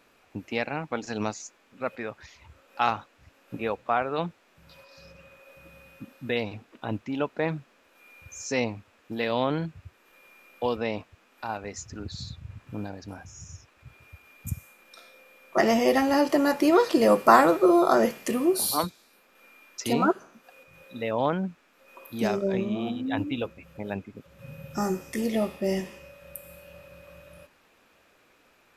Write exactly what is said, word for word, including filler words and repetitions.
en tierra. ¿Cuál es el más rápido? A, guepardo. B, antílope. C, león. O D, avestruz. Una vez más. ¿Cuáles eran las alternativas? Leopardo, avestruz. Ajá. Sí. ¿Qué más? León y, a, y antílope. El antílope. Antílope.